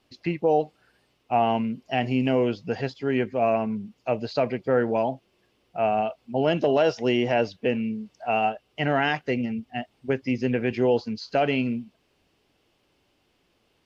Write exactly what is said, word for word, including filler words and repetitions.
people, um, and he knows the history of um, of the subject very well. Uh, Melinda Leslie has been uh, interacting in, uh, with these individuals and studying